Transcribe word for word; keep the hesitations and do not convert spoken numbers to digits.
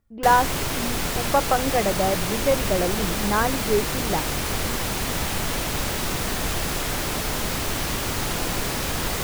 Glass ಈ ಉಪಪಂಗಡದ ದ್ವಿಚರಿಗಳಲ್ಲಿ ನಾಲಿಗೆ ಇಲ್ಲ.